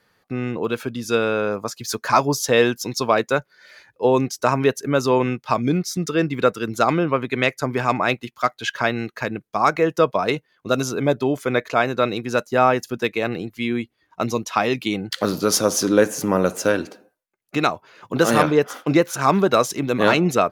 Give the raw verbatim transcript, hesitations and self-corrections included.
oder für diese, was gibt's so, Karussells und so weiter. Und da haben wir jetzt immer so ein paar Münzen drin, die wir da drin sammeln, weil wir gemerkt haben, wir haben eigentlich praktisch kein, kein Bargeld dabei. Und dann ist es immer doof, wenn der Kleine dann irgendwie sagt, ja, jetzt wird er gerne irgendwie an so ein Teil gehen. Also das hast du letztes Mal erzählt. Genau. Und das ah, haben ja. wir jetzt, und jetzt haben wir das eben im ja. Einsatz.